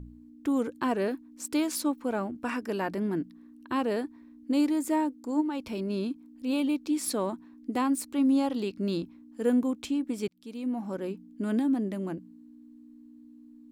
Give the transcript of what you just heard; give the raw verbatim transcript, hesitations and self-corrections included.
टुर आरो स्टेज श'फोराव बाहागो लादोंमोन आरो नैरोजा गु मायथाइनि रियेलिटी श' डान्स प्रीमियार लीगनि रोंग'थि बिजितगिरि महरै नुनो मोनदोंमोन।